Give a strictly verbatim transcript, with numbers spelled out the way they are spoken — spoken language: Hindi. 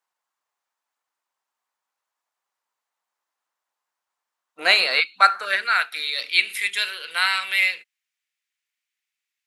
नहीं, एक बात तो है ना कि इन फ्यूचर ना हमें